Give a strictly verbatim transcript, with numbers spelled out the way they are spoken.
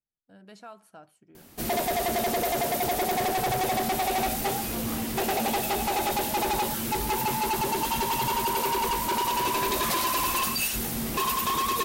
beş altı saat sürüyor.